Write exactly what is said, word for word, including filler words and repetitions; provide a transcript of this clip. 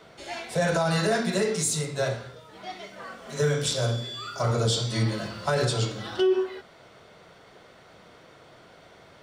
Ferdaniye'den bir de İznik'ten gidememişler arkadaşın düğününe. Haydi çocuklar.